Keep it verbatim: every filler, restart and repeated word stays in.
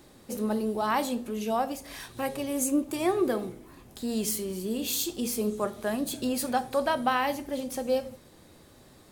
de uma linguagem para os jovens, para que eles entendam que isso existe, isso é importante e isso dá toda a base para a gente saber